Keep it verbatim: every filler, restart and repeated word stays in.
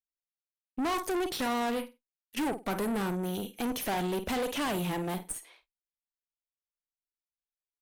Maten är klar, ropade Nanny en kväll i Pelle Kaj-hemmet.